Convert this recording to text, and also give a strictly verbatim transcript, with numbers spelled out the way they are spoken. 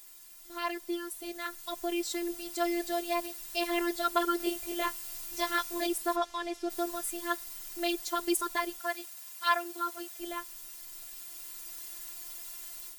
ଭାରତୀୟ ସେନା ଅପରେସନ ବିଜୟ ଜରିଆରେ ଏହାର ଜବାବ ଦେଇଥିଲା, ଯାହା ଉଣେଇଶହ ଅନେଶ୍ୱତ ମସିହା ମେ ଛବିଶ ତାରିଖରେ ଆରମ୍ଭ ହୋଇଥିଲା।